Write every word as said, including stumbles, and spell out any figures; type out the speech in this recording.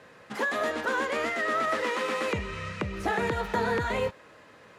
Come put it on me. Turn off the light.